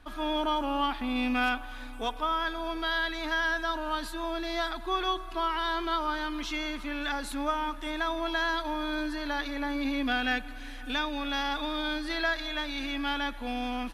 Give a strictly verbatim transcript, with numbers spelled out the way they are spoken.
غفورا رحيما وقالوا ما لهذا الرسول يأكل الطعام ويمشي في الأسواق لولا أنزل إليه ملك لولا أنزل إليه ملك